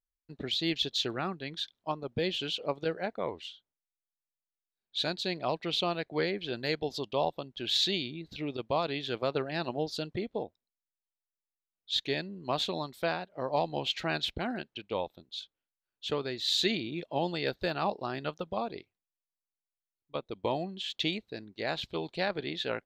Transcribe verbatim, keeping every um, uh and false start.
and perceives its surroundings on the basis of their echoes. Sensing ultrasonic waves enables the dolphin to see through the bodies of other animals and people. Skin, muscle, and fat are almost transparent to dolphins, so they see only a thin outline of the body. But the bones, teeth, and gas-filled cavities are